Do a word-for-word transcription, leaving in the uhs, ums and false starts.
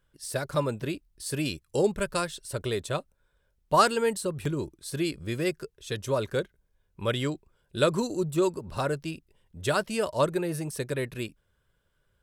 శాఖ మంత్రి శ్రీ ఓంప్రకాష్ సఖలేచా, పార్లమెంట్ సభ్యులు శ్రీ వివేక్ షెజ్వాల్కర్ మరియు లఘు ఉద్యోగ్ భారతి జాతీయ ఆర్గనైజింగ్ సెక్రటరీ